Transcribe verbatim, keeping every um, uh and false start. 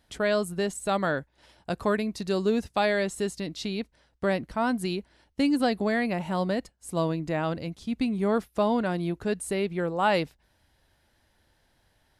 trails this summer. According to Duluth Fire Assistant Chief Brent Conzi, things like wearing a helmet, slowing down, and keeping your phone on you could save your life.